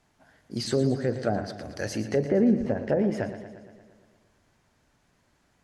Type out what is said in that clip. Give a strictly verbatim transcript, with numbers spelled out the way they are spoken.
y soy mujer trans, ponte así, te, te avisan, te avisan.